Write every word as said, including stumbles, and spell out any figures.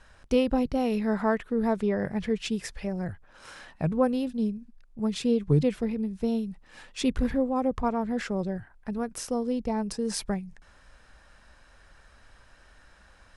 Day by day her heart grew heavier and her cheeks paler, and one evening, when she had waited for him in vain, she put her water pot on her shoulder and went slowly down to the spring.